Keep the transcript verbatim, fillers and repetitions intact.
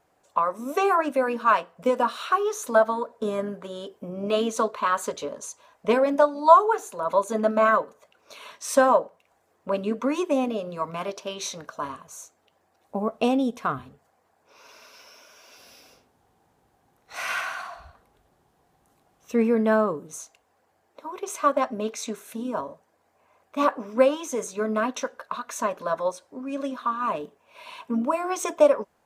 are very, very high. They're the highest level in the nasal passages. They're in the lowest levels in the mouth. So when you breathe in in your meditation class or any time, through your nose, notice how that makes you feel. That raises your nitric oxide levels really high. And where is it that it